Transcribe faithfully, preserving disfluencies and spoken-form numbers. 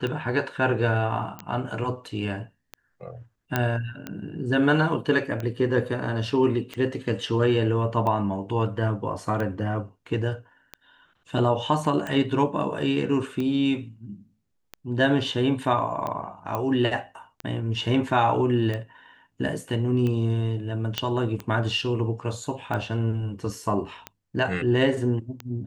تبقى حاجات خارجة عن إرادتي يعني. آه. آه، زي ما أنا قلت لك قبل كده، كان أنا شغلي كريتيكال شوية، اللي هو طبعا موضوع الدهب وأسعار الدهب وكده. فلو حصل أي دروب أو أي ايرور فيه، ده مش هينفع أقول لأ. مش هينفع أقول لا استنوني لما إن شاء الله أجي في ميعاد الشغل بكرة الصبح عشان تتصلح. لا، مم. لازم